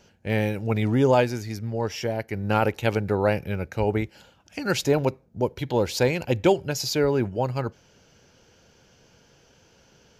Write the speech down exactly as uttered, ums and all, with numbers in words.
And when he realizes he's more Shaq and not a Kevin Durant and a Kobe, I understand what, what people are saying. I don't necessarily one hundred percent